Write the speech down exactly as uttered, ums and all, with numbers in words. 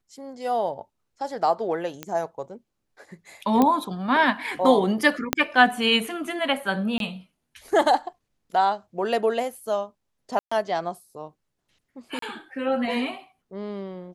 심지어 사실 나도 원래 이사였거든. 근 어, 정말? 너 어, 언제 그렇게까지 승진을 했었니? 나 몰래 몰래 했어. 자랑하지 않았어. 그러네. 음,